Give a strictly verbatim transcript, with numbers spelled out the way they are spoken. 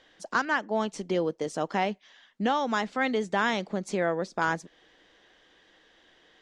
I'm not going to deal with this, okay? No, my friend is dying, Quintero responds.